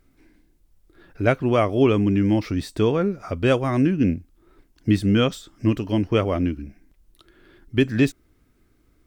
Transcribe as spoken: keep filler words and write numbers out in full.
Lak war rolle monument cho historiel a ber war nugen, mis meurs notre grand war nugen. Bit list